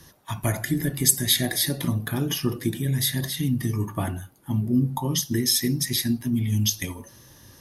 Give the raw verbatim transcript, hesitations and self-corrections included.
A partir d'aquesta xarxa troncal sortiria la xarxa interurbana, amb un cost de cent seixanta milions d'euros.